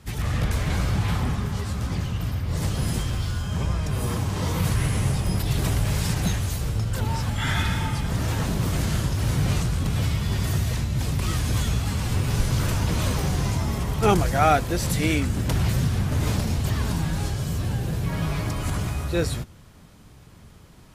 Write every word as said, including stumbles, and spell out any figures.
Oh my god, this team just